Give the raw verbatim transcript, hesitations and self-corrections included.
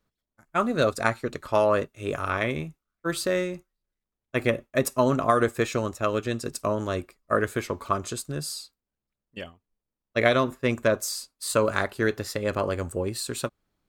I don't even know if it's accurate to call it A I per se, like a, its own artificial intelligence, its own like artificial consciousness. Yeah. Like I don't think that's so accurate to say about like a voice or something